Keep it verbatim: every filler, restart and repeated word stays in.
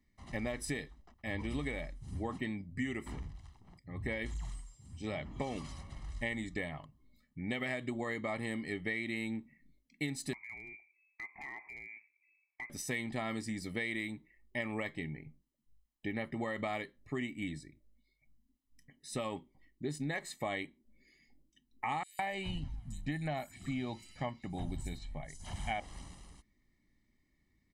And that's it. And just look at that, working beautifully. Okay, just like boom, and he's down. Never had to worry about him evading instant at the same time as he's evading and wrecking me. Didn't have to worry about it. Pretty easy. So this next fight, I did not feel comfortable with this fight. I